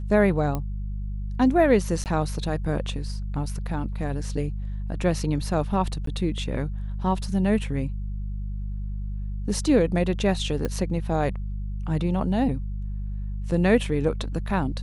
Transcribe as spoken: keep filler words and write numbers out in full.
"Very well. And where is this house that I purchase?" asked the Count carelessly, addressing himself half to Petruchio, half to the notary. The steward made a gesture that signified, "I do not know." The notary looked at the Count,